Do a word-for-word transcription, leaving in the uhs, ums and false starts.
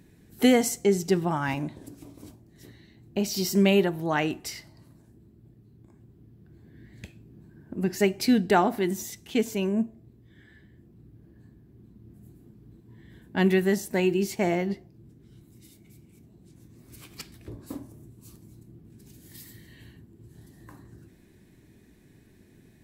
This is divine. It's just made of light. It looks like two dolphins kissing under this lady's head.